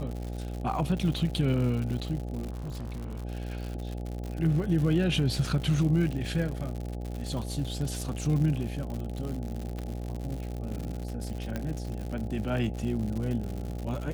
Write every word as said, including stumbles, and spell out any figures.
Bah, en fait, le truc, euh, le truc pour le coup, c'est que le, les voyages, ça sera toujours mieux de les faire. Enfin, les sorties, tout ça, ça sera toujours mieux de les faire en automne ou en printemps. Tu vois, ça, c'est clair et net. Il n'y a pas de débat été ou Noël. Euh, bon,